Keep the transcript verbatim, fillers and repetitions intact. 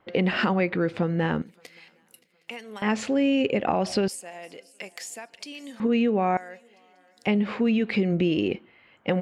and how I grew from them. And lastly, it also said accepting who you are and who you can be, and